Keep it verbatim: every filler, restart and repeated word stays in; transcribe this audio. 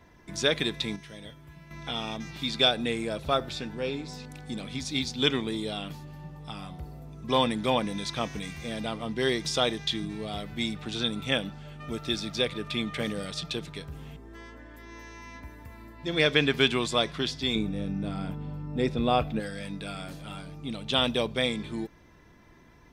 executive team trainer. Um, he's gotten a uh, five percent raise. You know, he's, he's literally uh, um, blowing and going in this company. And I'm, I'm very excited to uh, be presenting him with his executive team trainer uh, certificate. Then we have individuals like Christine and uh, Nathan Lochner and uh, uh, you know, John Delbane, who